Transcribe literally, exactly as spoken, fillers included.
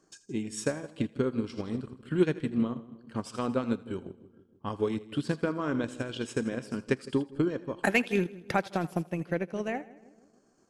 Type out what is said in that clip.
et ils savent qu'ils peuvent nous joindre plus rapidement qu'en se rendant à notre bureau. Envoyez tout simplement un message S M S, un texto, peu importe. I think you touched on something critical there.